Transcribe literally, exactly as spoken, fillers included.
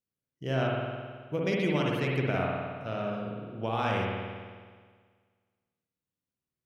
Yeah. What made you wanna think about, uh, why?